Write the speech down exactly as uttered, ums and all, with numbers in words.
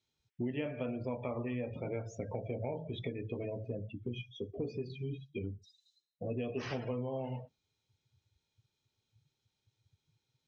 William va nous en parler à travers sa conférence, puisqu'elle est orientée un petit peu sur ce processus de, on va dire, d'effondrement